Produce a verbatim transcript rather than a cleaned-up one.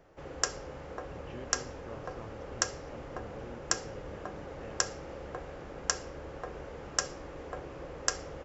Judas Blossom is something way bigger than their respect.